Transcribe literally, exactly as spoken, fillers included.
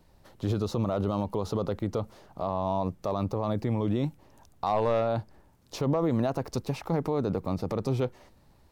Čiže to som rád, že mám okolo seba takýto uh, talentovaný tým ľudí. Ale čo baví mňa, tak to ťažko aj povedať dokonca, pretože